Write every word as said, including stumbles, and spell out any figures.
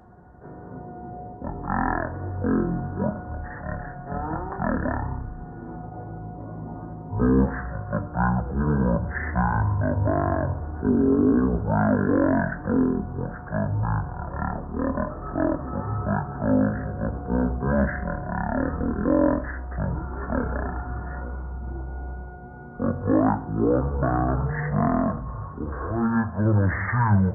One man said, "If I ain't gonna see you